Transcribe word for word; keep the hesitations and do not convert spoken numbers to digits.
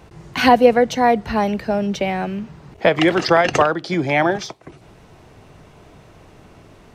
Have you ever tried pine cone jam? Have you ever tried barbecue hammers?